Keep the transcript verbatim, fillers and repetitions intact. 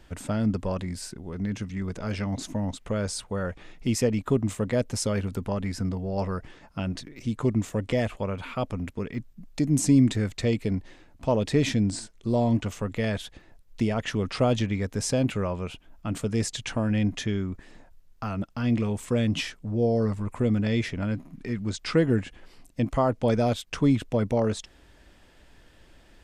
had found the bodies, an interview with Agence France Presse, where he said he couldn't forget the sight of the bodies in the water and he couldn't forget what had happened. But it didn't seem to have taken politicians long to forget the actual tragedy at the centre of it, and for this to turn into an Anglo-French war of recrimination. And it, it was triggered in part by that tweet by Boris